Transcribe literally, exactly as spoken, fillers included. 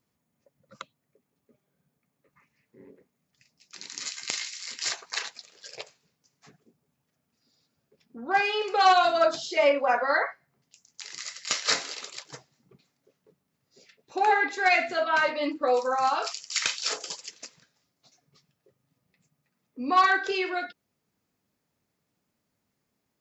Rainbow of Shea Weber. Portraits of Ivan Provorov. Marquee rookie